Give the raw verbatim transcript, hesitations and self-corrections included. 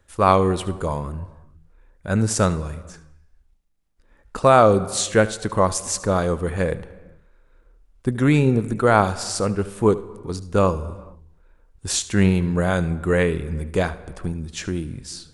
Flowers were gone, and the sunlight. Clouds stretched across the sky overhead. The green of the grass underfoot was dull. The stream ran gray in the gap between the trees.